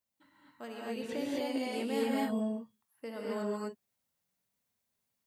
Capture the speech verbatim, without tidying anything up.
और ये मेरी फ्रेंड है, ये मैं हूँ। फिर हम दोनों